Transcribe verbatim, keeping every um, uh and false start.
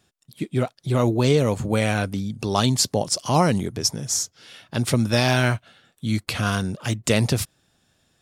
you're you're aware of where the blind spots are in your business, and from there you can identify